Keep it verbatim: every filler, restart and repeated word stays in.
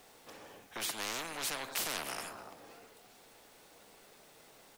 whose name was Elkanah.